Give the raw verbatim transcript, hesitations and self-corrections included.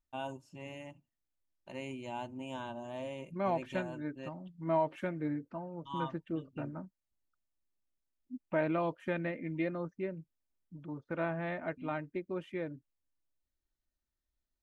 ख्याल से। अरे याद नहीं आ रहा है मैं मेरे ऑप्शन ख्याल दे से। देता हूँ, मैं ऑप्शन दे देता हूँ, उसमें हाँ से चूज ऑप्शन। करना। पहला ऑप्शन है इंडियन ओशियन, दूसरा है अटलांटिक ओशियन,